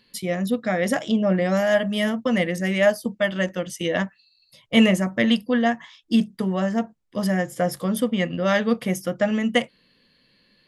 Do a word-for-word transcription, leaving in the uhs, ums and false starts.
retorcida en su cabeza y no le va a dar miedo poner esa idea súper retorcida en esa película y tú vas a, o sea, estás consumiendo algo que es totalmente